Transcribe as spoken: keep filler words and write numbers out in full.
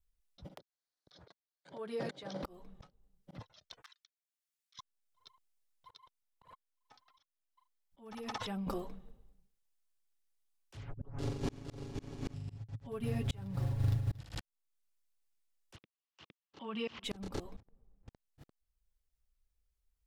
Audio Jungle. Audio Jungle. Audio Jungle. Audio Jungle.